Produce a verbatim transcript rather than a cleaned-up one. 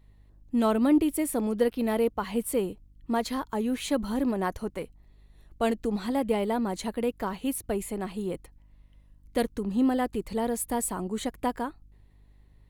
नॉर्मंडीचे समुद्रकिनारे पाहायचे माझ्या आयुष्यभर मनात होते, पण तुम्हाला द्यायला माझ्याकडे काहीच पैसे नाहीयेत, तर तुम्ही मला तिथला रस्ता सांगू शकता का?